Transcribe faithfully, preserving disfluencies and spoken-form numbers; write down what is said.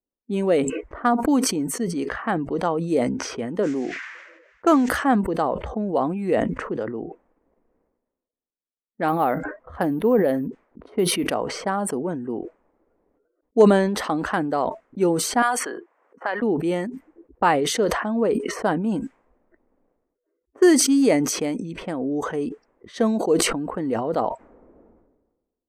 因为他不仅自己看不到眼前的路，更看不到通往远处的路。然而，很多人却去找瞎子问路。我们常看到有瞎子在路边摆设摊位算命，自己眼前一片乌黑，生活穷困潦倒，